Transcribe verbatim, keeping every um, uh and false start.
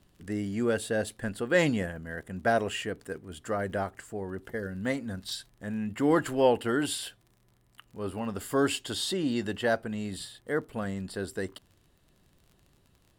the U S S Pennsylvania, an American battleship that was dry docked for repair and maintenance. And George Walters was one of the first to see the Japanese airplanes as they